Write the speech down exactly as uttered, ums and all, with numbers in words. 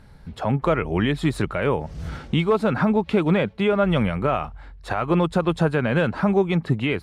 정가를 올릴 수 있을까요? 이것은 한국 해군의 뛰어난 역량과 작은 오차도 찾아내는 한국인 특유의